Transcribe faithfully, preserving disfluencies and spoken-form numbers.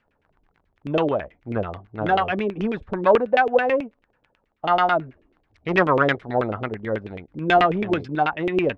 No way. No. No, really. I mean, he was promoted that way. Um, he never ran for more than one hundred yards in a No, he was not. And he had